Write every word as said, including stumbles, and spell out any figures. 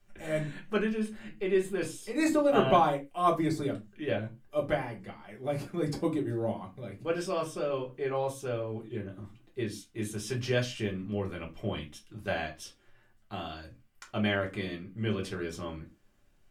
And but it is it is this it is delivered uh, by obviously a yeah a bad guy. Like like don't get me wrong. Like but it's also it also you know is is a suggestion more than a point that uh, American militarism